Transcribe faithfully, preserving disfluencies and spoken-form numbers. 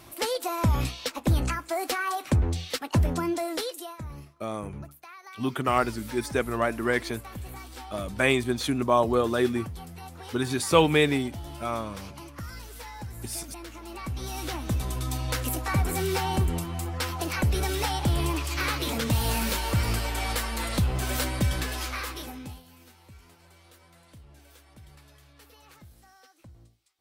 Um, Luke Kennard is a good step in the right direction. Uh, Bane's been shooting the ball well lately, but it's just so many. Um, it's,